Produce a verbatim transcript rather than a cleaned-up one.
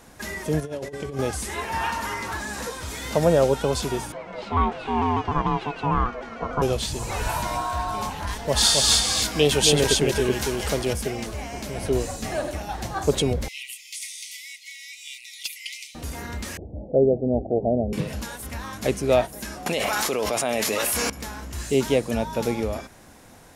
全然おごってくれないです。たまにはおごってほしいです。声出してわし練習を締めてくれてる感じがするんで、すごいこっちも大学の後輩なんで、あいつがね苦労を重ねて英契約になった時は